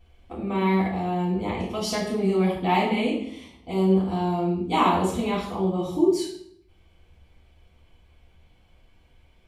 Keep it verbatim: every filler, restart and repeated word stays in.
Maar um, ja, ik was daar toen heel erg blij mee. En um, ja, dat ging eigenlijk allemaal wel goed.